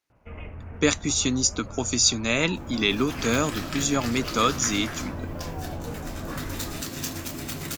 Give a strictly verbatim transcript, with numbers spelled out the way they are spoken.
Percussionniste professionnel, il est l'auteur de plusieurs méthodes et études.